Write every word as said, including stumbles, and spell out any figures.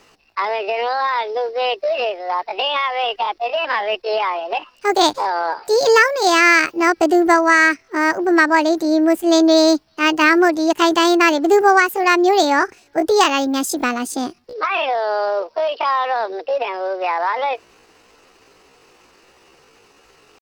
હવે જન્મવા દુબે તીરેલા તડે આવે કા તડે માં વેટી આવેလေ ဟုတ်ကဲ့ဒီအလောင်းတွေကနော်ဘယ်သူဘဝဥပမာပေါ့လေဒီမွတ်စလင်တွေဒါဒါမှမဟုတ်ဒီရခိုင်တိုင်းသားတွေဘယ်သူဘဝဆိုတာမျိုးတွေရောဟိုသိရတာတွေများရှိပါလားရှင်အဲကိုယ်ချတော့မသိတယ်ဘူးဗျာဘာလဲ